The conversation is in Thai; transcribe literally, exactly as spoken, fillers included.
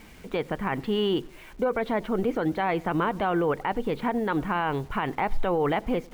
เจ็ดสถานที่โดยประชาชนที่สนใจสามารถดาวน์โหลดแอปพลิเคชันนำทางผ่าน App Store และ Play